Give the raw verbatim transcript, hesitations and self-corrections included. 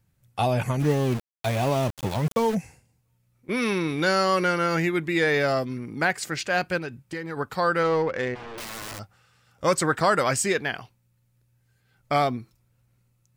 Alejandro Ayala Polanco? Mm, no, no, no. He would be a um, Max Verstappen, a Daniel Ricciardo, a... Uh, oh, it's a Ricciardo. I see it now. Um,